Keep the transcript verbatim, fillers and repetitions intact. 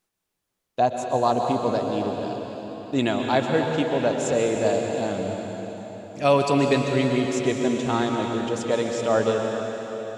That's a lot of people that needed that. You know, I've heard people that say that, um, oh, it's only been three weeks, give them time, like they're just getting started.